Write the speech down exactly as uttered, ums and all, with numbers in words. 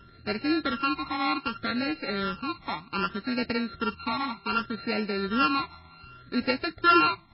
Parece interesante saber que ustedes eh, en la sesión de preinscripción a la Escuela Oficial de Idiomas y que esta escuela